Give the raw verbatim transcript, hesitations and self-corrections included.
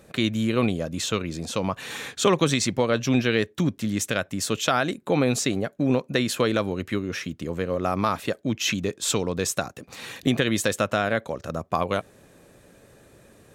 che di ironia, di sorrisi, insomma. Solo così si può raggiungere tutti gli strati sociali, come insegna uno dei suoi lavori più riusciti, ovvero La mafia uccide solo d'estate. L'intervista è stata raccolta da Paura